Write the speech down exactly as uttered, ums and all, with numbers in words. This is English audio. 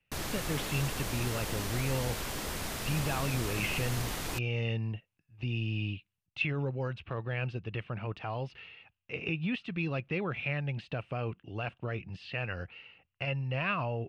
that there seems to be like a real devaluation in the tier rewards programs at the different hotels. It used to be like they were handing stuff out left, right, and center. And now